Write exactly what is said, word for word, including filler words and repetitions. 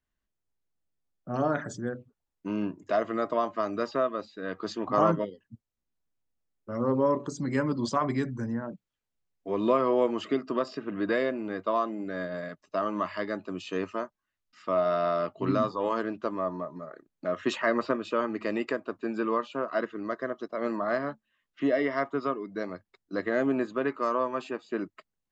اه حاسبات. امم انت عارف ان انا طبعا في هندسه، بس آه، قسم اه كهرباء. ده باور قسم جامد وصعب جدا يعني. والله هو مشكلته بس في البدايه ان طبعا آه، بتتعامل مع حاجه انت مش شايفها، فكلها مم. ظواهر. انت ما, ما, ما, ما فيش حاجه مثلا مش شبه الميكانيكا. انت بتنزل ورشه عارف المكنه بتتعامل معاها، في اي حاجه بتظهر قدامك. لكن انا بالنسبه لي كهرباء ماشيه في سلك،